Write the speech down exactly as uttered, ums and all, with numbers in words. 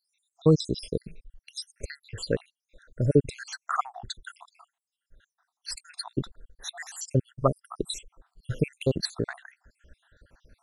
voicelessly, expectlessly, the whole town crumbled to the floor. Startled, Smith sent backwards, nothing against the